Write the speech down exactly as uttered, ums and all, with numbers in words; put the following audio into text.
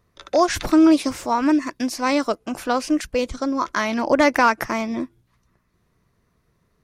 Ursprüngliche Formen hatten zwei Rückenflossen, spätere nur eine oder gar keine.